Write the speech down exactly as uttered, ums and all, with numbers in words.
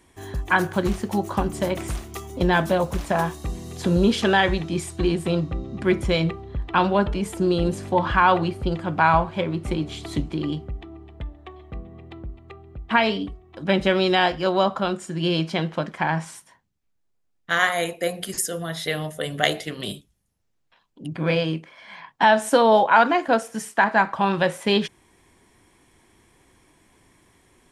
and political context in Abeokuta to missionary displays in Britain and what this means for how we think about heritage today. Hi, Benjamina. You're welcome to the A H N podcast. Hi, thank you so much, Sharon, for inviting me. Great. Uh, so I would like us to start our conversation